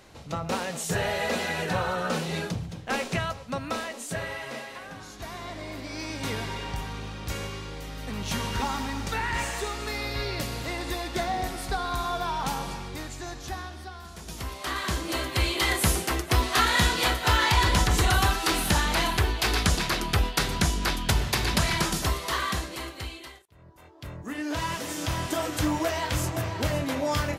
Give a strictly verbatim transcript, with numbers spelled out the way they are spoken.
My mind set on you. I got my mind set. I'm standing here, and you coming back to me is against all odds. It's the chance of. I'm your Venus, I'm your fire, your desire. Well, I'm your Venus. Relax, don't do it when you want it.